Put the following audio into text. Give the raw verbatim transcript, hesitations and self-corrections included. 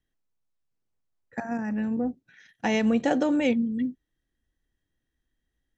Caramba. Aí é muita dor mesmo, né?